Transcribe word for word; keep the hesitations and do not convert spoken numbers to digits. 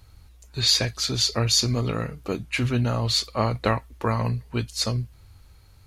The sexes are similar, but juveniles are dark brown with some.